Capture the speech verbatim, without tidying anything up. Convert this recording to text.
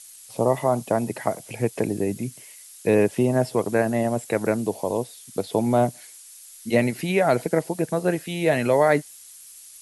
صراحة أنتِ عندِك حق في الحتّة اللي زي دي، آآ في ناس واخداها إن هي ماسكة براند وخلاص، بس هُم يعني في على فكرة في وجهة نظري في يعني اللي هو عايز